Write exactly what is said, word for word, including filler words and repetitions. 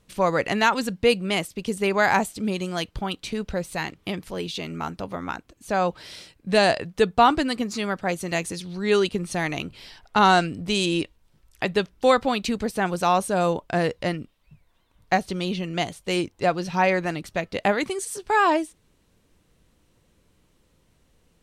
forward. And that was a big miss because they were estimating like zero point two percent inflation month over month. So the the bump in the consumer price index is really concerning. Um, the the four point two percent was also a, an estimation miss. They that was higher than expected. Everything's a surprise.